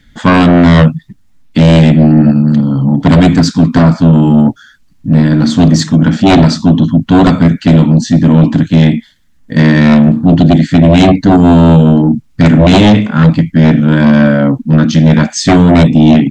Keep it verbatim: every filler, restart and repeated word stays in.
fan e mh, ho veramente ascoltato eh, la sua discografia e l'ascolto tuttora perché lo considero oltre che eh, un punto di riferimento per me, anche per eh, una generazione di